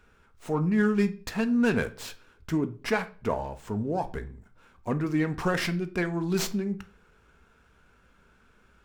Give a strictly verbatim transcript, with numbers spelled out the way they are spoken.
for nearly ten minutes to a jackdaw from Wapping, under the impression that they were listening